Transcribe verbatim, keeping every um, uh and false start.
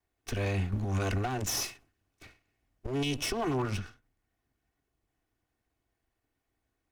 între guvernanți, niciunul